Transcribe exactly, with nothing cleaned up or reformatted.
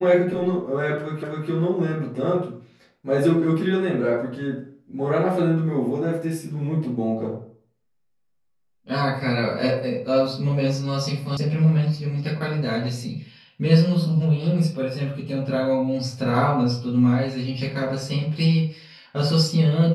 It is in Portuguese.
uma época que eu não, uma época que que eu não lembro tanto, mas eu, eu queria lembrar, porque morar na fazenda do meu avô deve ter sido muito bom, cara. Ah, cara, é, é, os momentos da nossa infância sempre momentos de muita qualidade, assim. Mesmo os ruins, por exemplo, que tenham trago alguns traumas e tudo mais, a gente acaba sempre associando